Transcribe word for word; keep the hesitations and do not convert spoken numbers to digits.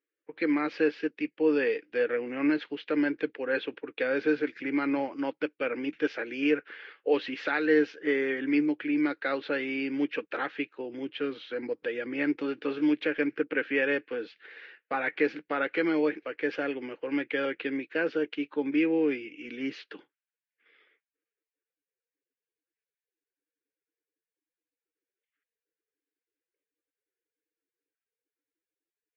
que más ese tipo de, de reuniones justamente por eso, porque a veces el clima no, no te permite salir, o si sales, eh, el mismo clima causa ahí mucho tráfico, muchos embotellamientos, entonces mucha gente prefiere, pues, ¿para qué, para qué me voy? ¿Para qué salgo? Mejor me quedo aquí en mi casa, aquí convivo y, y listo.